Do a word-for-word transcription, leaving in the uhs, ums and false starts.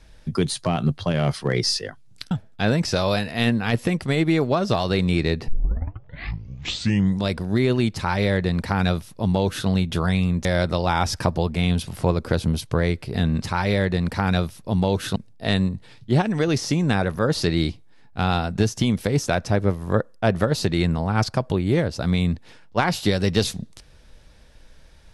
a good spot in the playoff race here. I think so. And, and I think maybe it was all they needed. Seemed like really tired and kind of emotionally drained there the last couple of games before the Christmas break, and tired and kind of emotional. And you hadn't really seen that adversity. Uh, this team faced that type of adversity in the last couple of years. I mean, last year they just